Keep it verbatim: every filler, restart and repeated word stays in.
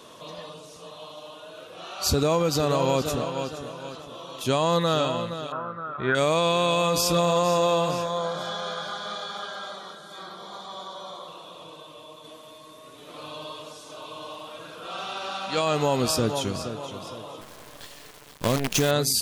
صدا بزن آقاتون. جانم یا سا یا امام سجاد. آن کس